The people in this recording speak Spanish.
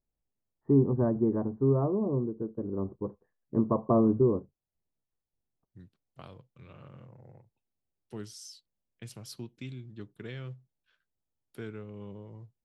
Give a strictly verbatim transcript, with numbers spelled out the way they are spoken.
Sí, o sea, llegar sudado a donde te teletransportes, empapado en sudor. Empapado. No, pues es más útil, yo creo, pero